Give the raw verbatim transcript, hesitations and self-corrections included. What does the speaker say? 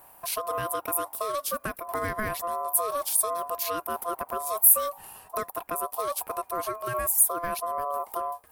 Шаги Надя Казакевич, этапы была важная неделя, чтение бюджета, ответ оппозиции. Доктор Казакевич подытожил для нас все важные моменты.